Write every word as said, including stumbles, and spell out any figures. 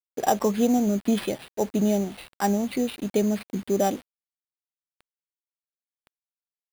acogiendo noticias, opiniones, anuncios y temas culturales.